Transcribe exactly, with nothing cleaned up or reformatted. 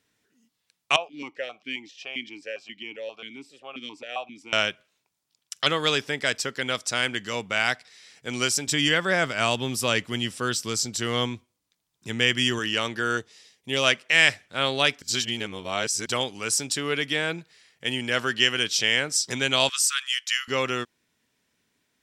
outlook on things changes as you get older. And this is one of those albums that I don't really think I took enough time to go back and listen to. You ever have albums like when you first listen to them and maybe you were younger and you're like, eh, I don't like this. Don't listen to it again, and you never give it a chance. And then all of a sudden you do go to